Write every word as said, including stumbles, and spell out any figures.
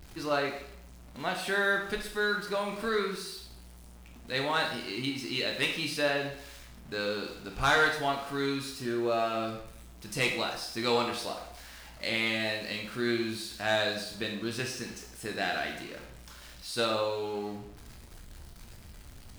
He's like, I'm not sure Pittsburgh's going cruise. They want, he's, he, I think he said the the Pirates want Cruz to uh, to take less, to go under slot. And and Cruz has been resistant to that idea. So